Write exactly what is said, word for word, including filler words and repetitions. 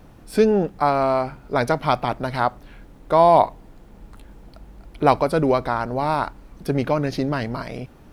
ซึ่งหลังจากผ่าตัดนะครับก็เราก็จะดูอาการว่าจะมีก้อนเนื้อชิ้นใหม่ไหม